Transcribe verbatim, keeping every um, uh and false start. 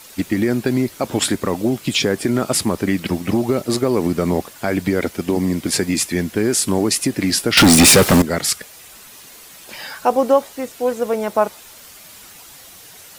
эпилентами, а после прогулки тщательно осмотреть друг друга с головы до ног. Альберт Домнин при содействии эн тэ эс, новости триста шестьдесят Ангарск. Об удобстве использования порта